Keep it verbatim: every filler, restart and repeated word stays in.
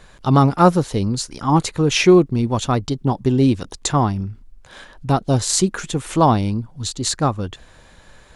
Among other things, the article assured me what I did not believe at the time, that the secret of flying was discovered.